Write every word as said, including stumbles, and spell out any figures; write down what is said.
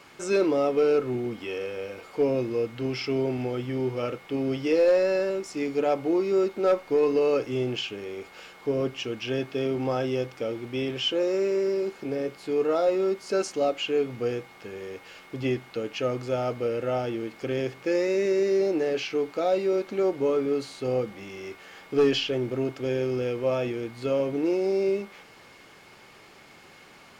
Зима вирує, холод душу мою гартує, всі грабують навколо інших, хочуть жити в маєтках більших, не цураються слабших бити, в діточок забирають крихти, не шукають любов'ю собі, лишень бруд виливають зовні.